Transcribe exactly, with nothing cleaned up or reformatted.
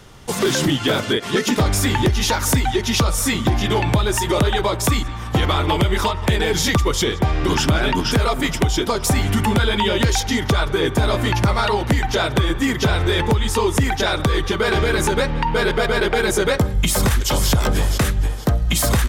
افش میگرده، یکی تاکسی، یکی شخصی، یکی شاسی، یکی دنبال سیگارای باکسی. یه برنامه میخواد انرژیک باشه، دشمن ترافیک باشه. تاکسی تو تونل نیایش گیر کرده، ترافیک همه رو پیر کرده، دیر کرده، پلیسو زیر کرده که بره برسه به بره بره برسه به ایستگاه چهارشنبه. ایستگاه